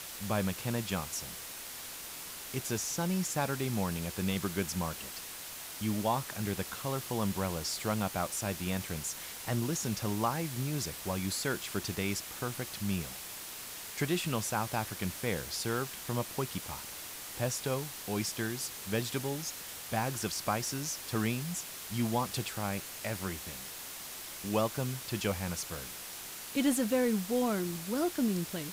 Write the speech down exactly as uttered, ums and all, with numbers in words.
by McKenna Johnson. It's a sunny Saturday morning at the Neighbor Goods Market. You walk under the colorful umbrellas strung up outside the entrance and listen to live music while you search for today's perfect meal. Traditional South African fare served from a potjie pot. Pesto, oysters, vegetables, bags of spices, terrines. You want to try everything. Welcome to Johannesburg. It is a very warm, welcoming place.